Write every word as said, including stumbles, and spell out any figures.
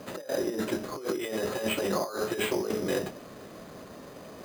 That is to put in essentially an artificial ligament